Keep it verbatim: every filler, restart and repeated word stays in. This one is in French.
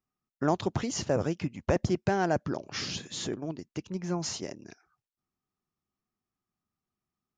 L'entreprise fabrique du papier peint à la planche, selon des techniques anciennes.